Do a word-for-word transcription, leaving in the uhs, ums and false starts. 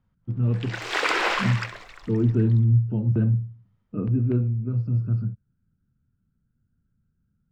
Da ist er eben von seinem, äh, wie, wie, wie hast du das gesagt?